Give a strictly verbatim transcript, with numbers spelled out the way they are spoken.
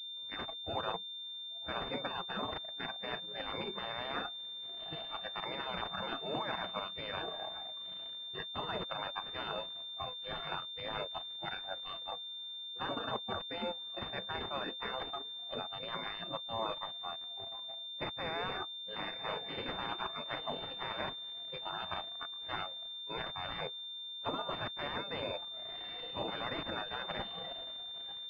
oscuro, pero siempre notamos gente de la misma idea que termina de una forma muy retorcida. Y toda interpretación, aunque las gigantes fueran de todo, dándonos por fin ese peso de chance que lo tenía mediando todo el resto. Esta idea la reutiliza en otras fuentes comerciales y con otra interpretación netamente. Tomamos este ending como el origen del Jeffrey.